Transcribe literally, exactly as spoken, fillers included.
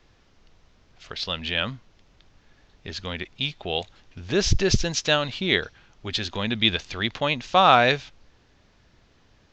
for Slim Jim is going to equal this distance down here, which is going to be the three point five